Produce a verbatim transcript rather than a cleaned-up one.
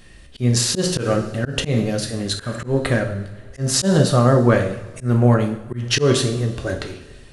He insisted on entertaining us in his comfortable cabin and sent us on our way in the morning rejoicing in plenty.